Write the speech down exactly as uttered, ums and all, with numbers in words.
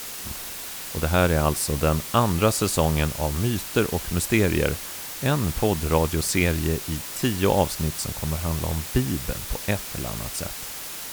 Och det här är alltså den andra säsongen av Myter och Mysterier, en poddradioserie i tio avsnitt som kommer handla om Bibeln på ett eller annat sätt.